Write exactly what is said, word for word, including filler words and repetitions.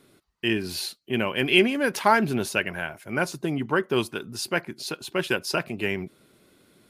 is, you know, and, and even at times in the second half. And that's the thing, you break those, the, the spec, especially that second game,